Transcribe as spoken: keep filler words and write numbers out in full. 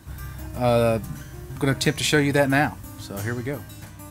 Uh, I'm going to attempt to show you that now. So here we go.